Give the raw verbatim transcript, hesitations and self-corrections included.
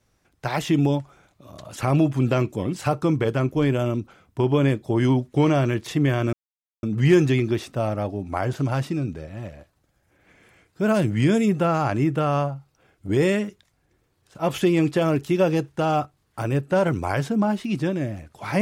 다시 뭐 어, 사무분담권, 사건 배당권이라는 법원의 고유 권한을 침해하는 위헌적인 것이다라고 말씀하시는데 그러나 위헌이다 아니다 왜 압수수색 영장을 기각했다 안 했다를 말씀하시기 전에 과연